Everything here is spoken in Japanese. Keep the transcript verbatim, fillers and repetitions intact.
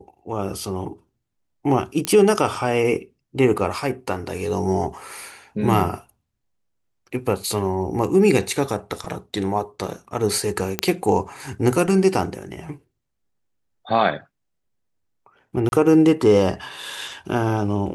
は、その、まあ、一応中入れるから入ったんだけども、うん。まあ、やっぱその、まあ、海が近かったからっていうのもあった、あるせいか、結構ぬかるんでたんだよね。はい。まあぬかるんでて、あの、